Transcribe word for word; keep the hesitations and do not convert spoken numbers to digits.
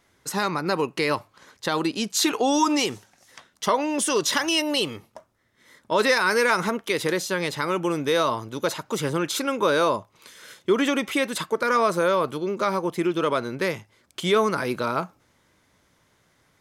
사연 만나볼게요. 자, 우리 이칠오오 님, 정수 창희행님. 어제 아내랑 함께 재래시장에 장을 보는데요, 누가 자꾸 제 손을 치는 거예요. 요리조리 피해도 자꾸 따라와서요, 누군가 하고 뒤를 돌아봤는데 귀여운 아이가